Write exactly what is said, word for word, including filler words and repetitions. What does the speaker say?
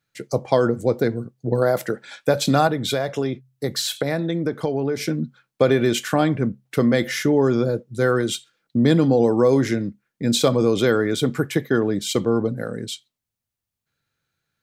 a part of what they were, were after. That's not exactly expanding the coalition, but it is trying to, to make sure that there is minimal erosion in some of those areas, and particularly suburban areas.